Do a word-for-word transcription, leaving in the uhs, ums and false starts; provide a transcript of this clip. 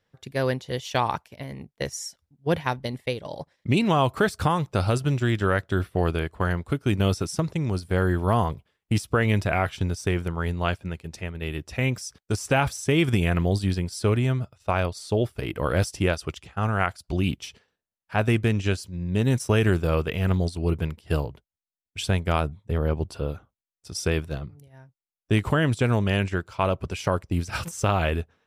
to go into shock, and this would have been fatal. Meanwhile, Chris Conk, the husbandry director for the aquarium, quickly knows that something was very wrong. He sprang into action to save the marine life in the contaminated tanks. The staff saved the animals using sodium thiosulfate, or S T S, which counteracts bleach. Had they been just minutes later, though, the animals would have been killed. Which, thank God, they were able to, to save them. Yeah. The aquarium's general manager caught up with the shark thieves outside